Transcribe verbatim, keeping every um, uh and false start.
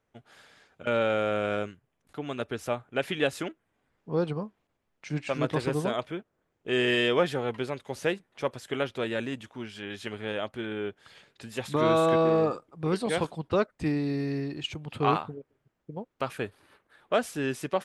Euh, comment on appelle ça? L'affiliation, Ouais, dis-moi. Tu, tu ça veux te lancer m'intéresse dedans? un peu. Et ouais, j'aurais besoin de conseils, tu vois, parce que là, je dois y aller. Du coup, j'ai- j'aimerais un peu te dire ce que ce que j'ai Bah, bah sur le vas-y, on se cœur. recontacte et, et je te montrerai Ah, comment. Comment parfait. Ouais, c'est c'est parfait.